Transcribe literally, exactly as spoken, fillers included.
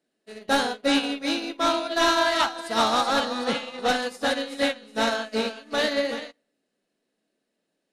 तबीबी मौलाया सल्लि व सल्लिम दाइमन